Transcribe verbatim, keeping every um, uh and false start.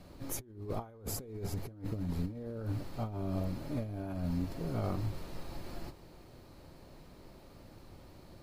to Iowa State as a chemical engineer, um, and um,